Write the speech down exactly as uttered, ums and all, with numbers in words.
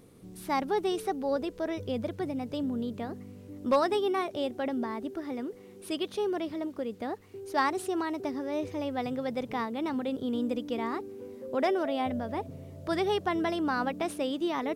சர்வதேச போதைப்பொருள் எதிர்ப்பு தினத்தை முன்னிட்டு போதையினால் ஏற்படும் பாதிப்புகளும் சிகிச்சை முறைகளும் குறித்து சுவாரஸ்யமான தகவல்களை வழங்குவதற்காக நம்முடன் இணைந்திருக்கிறார். உடன் உரையாடுபவர் புதுகை பண்பலை மாவட்ட செய்தியாளர்